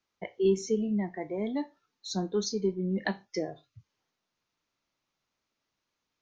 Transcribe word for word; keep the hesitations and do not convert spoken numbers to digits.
et Selina Cadell sont aussi devenus acteurs.